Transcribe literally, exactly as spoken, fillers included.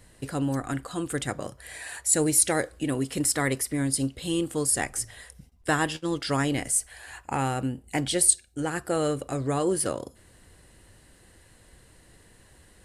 become more uncomfortable. So we start, you know, we can start experiencing painful sex, vaginal dryness, um, and just lack of arousal.